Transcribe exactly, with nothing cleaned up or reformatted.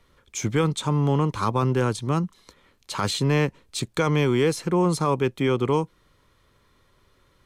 주변 참모는 다 반대하지만 자신의 직감에 의해 새로운 사업에 뛰어들어